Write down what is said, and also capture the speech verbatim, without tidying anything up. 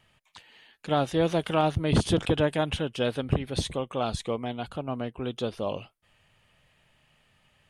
Graddiodd â gradd meistr gydag anrhydedd ym Mhrifysgol Glasgow mewn economeg wleidyddol.